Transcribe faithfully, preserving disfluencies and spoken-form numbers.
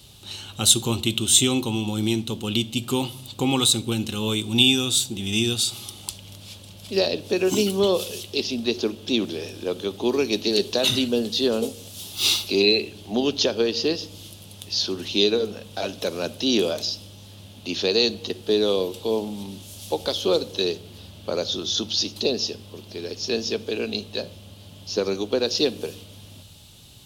a su constitución como movimiento político. ¿Cómo los encuentra hoy? ¿Unidos? ¿Divididos? Mira, el peronismo es indestructible. Lo que ocurre es que tiene tal dimensión que muchas veces surgieron alternativas diferentes, pero con poca suerte para su subsistencia, porque la esencia peronista se recupera siempre.